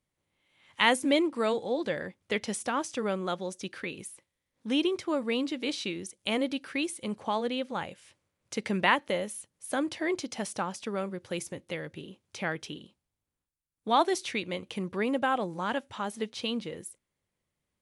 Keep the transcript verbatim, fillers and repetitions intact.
As men grow older, their testosterone levels decrease, leading to a range of issues and a decrease in quality of life. To combat this, some turn to testosterone replacement therapy, T R T. While this treatment can bring about a lot of positive changes,